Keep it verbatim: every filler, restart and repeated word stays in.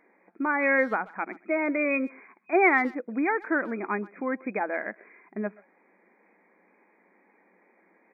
Myers, Last Comic Standing, and we are currently on tour together. And the